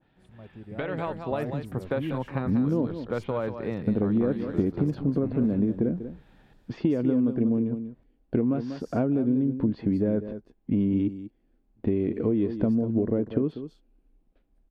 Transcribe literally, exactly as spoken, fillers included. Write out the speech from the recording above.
BetterHelp's licensed professional counselors specialized in. En realidad eh, tienes un rato en la letra. Sí, habla de un matrimonio, pero más habla de una impulsividad y de, oye, estamos borrachos